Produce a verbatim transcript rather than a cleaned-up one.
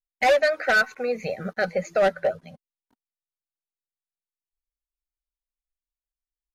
Havencroft Museum of Historic Buildings.